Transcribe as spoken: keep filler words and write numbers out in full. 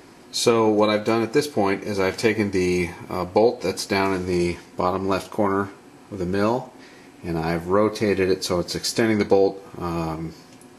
So what I've done at this point is I've taken the uh, bolt that's down in the bottom left corner of the mill, and I've rotated it so it's extending the bolt um,